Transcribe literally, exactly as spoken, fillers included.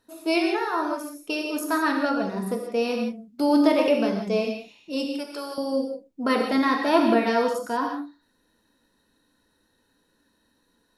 फिर ना हम उसके उसका हलवा बना सकते हैं। दो तरह के बनते हैं। एक तो बर्तन आता है बड़ा उसका।